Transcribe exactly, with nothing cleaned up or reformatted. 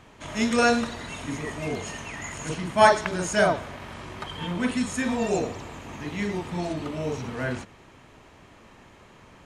England is at war, but she fights with herself in a wicked civil war that you will call the Wars of the Roses.